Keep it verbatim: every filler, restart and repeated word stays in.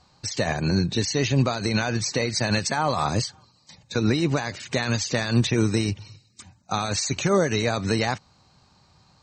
And the decision by the United States and its allies to leave Afghanistan to the uh, security of the Afghan